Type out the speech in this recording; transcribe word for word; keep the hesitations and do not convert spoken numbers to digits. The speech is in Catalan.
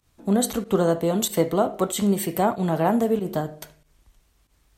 Una estructura de peons feble pot significar una gran debilitat.